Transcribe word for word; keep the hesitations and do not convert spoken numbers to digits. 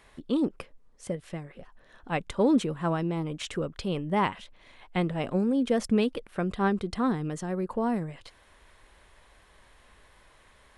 "Ink," said Faria. "I told you how I managed to obtain that, and I only just make it from time to time as I require it."